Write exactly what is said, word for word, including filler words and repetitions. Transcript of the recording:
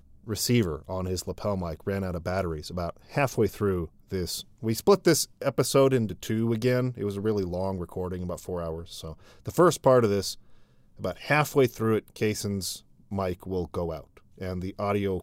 receiver on his lapel mic ran out of batteries about halfway through this. We split this episode into two again. It was a really long recording, about four hours. So the first part of this, about halfway through it, Kasen's mic will go out and the audio